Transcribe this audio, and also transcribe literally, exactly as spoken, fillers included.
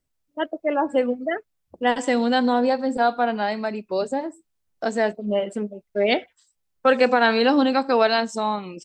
Fíjate que la segunda, la segunda no había pensado para nada en mariposas, o sea, se me, se me fue, porque para mí los únicos que vuelan son